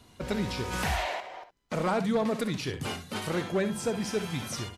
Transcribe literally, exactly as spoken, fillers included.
Amatrice. Radio Amatrice. Frequenza di servizio.